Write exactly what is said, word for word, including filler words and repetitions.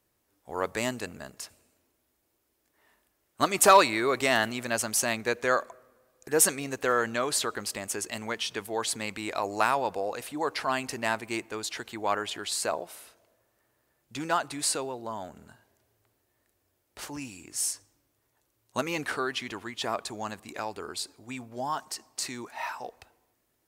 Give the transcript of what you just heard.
or abandonment. Let me tell you, again, even as I'm saying, that there it doesn't mean that there are no circumstances in which divorce may be allowable. If you are trying to navigate those tricky waters yourself, do not do so alone. Please, let me encourage you to reach out to one of the elders. We want to help.